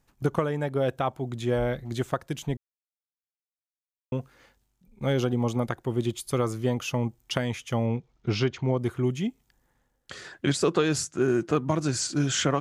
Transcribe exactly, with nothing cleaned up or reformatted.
do kolejnego etapu, gdzie, gdzie faktycznie, no jeżeli można tak powiedzieć, coraz większą częścią żyć młodych ludzi? Wiesz co, to jest, to bardzo jest szerokie